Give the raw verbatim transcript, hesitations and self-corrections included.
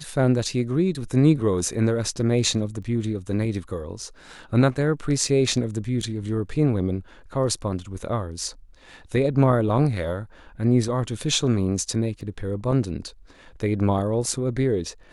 found that he agreed with the Negroes in their estimation of the beauty of the native girls, and that their appreciation of the beauty of European women corresponded with ours. They admire long hair and use artificial means to make it appear abundant. They admire also a beard,